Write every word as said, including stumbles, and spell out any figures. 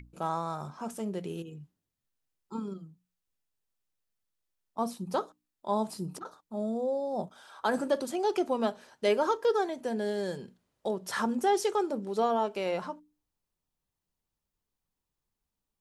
그러니까 학생들이 음. 아, 진짜? 아, 진짜? 어. 아니, 근데 또 생각해보면 내가 학교 다닐 때는 어, 잠잘 시간도 모자라게